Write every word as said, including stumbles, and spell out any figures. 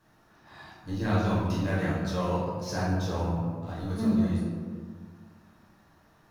以前老师我们停了两周、三周啊，因为中间